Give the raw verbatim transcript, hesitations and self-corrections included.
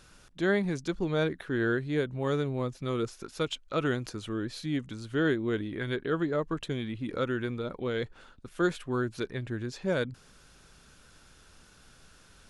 During his diplomatic career, he had more than once noticed that such utterances were received as very witty, and at every opportunity he uttered in that way the first words that entered his head.